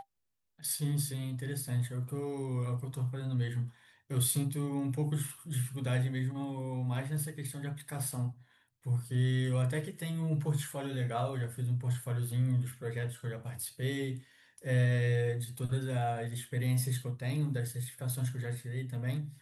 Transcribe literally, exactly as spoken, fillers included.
Sim, sim, interessante. É o que eu, é o que eu tô fazendo mesmo. Eu sinto um pouco de dificuldade mesmo mais nessa questão de aplicação, porque eu até que tenho um portfólio legal, já fiz um portfóliozinho dos projetos que eu já participei, é, de todas as experiências que eu tenho, das certificações que eu já tirei também.